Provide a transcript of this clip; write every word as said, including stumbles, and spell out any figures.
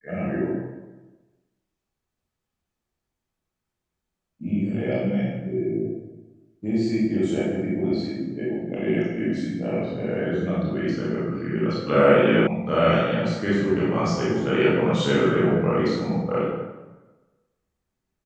Cambio. Y realmente, ¿qué sitio, o sea, qué tipo de sitio te gustaría visitar? O sea, ¿eres una turista que prefiere las playas, montañas? ¿Qué es lo que más te gustaría conocer de un país como tal?